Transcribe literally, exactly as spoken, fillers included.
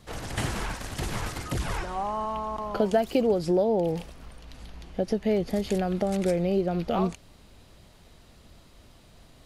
No. Cause that kid was low. You have to pay attention. I'm throwing grenades. I'm. Th I'm